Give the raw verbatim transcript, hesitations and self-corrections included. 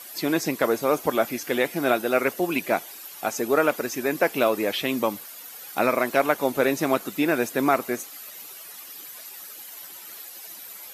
acciones encabezadas por la Fiscalía General de la República, asegura la presidenta Claudia Sheinbaum. Al arrancar la conferencia matutina de este martes,